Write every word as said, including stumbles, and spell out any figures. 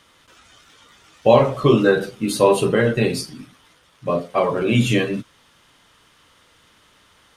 Pork cutlet is also very tasty, but our religion